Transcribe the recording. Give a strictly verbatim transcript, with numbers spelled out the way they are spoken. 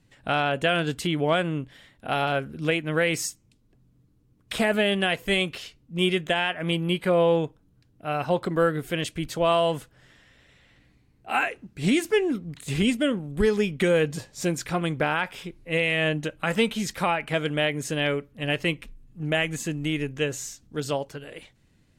uh, down into T one uh, late in the race. Kevin, I think, needed that. I mean, Nico uh, Hulkenberg, who finished P twelve, uh, he's been he's been really good since coming back, and I think he's caught Kevin Magnussen out, and I think Magnussen needed this result today.